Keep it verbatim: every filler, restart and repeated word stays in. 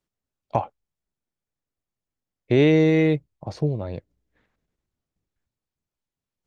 あ、へえ、あ、そうなんや。